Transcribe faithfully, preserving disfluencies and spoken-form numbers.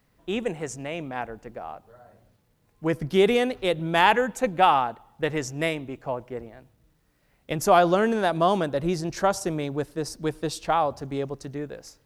Even his name mattered to God. Right. With Gideon, it mattered to God that his name be called Gideon. And so I learned in that moment that he's entrusting me with this, with this child to be able to do this.